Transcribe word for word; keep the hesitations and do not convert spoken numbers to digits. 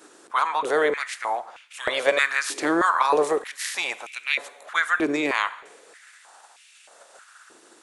Grumbled very much though, for even in his terror Oliver could see that the knife quivered in the air.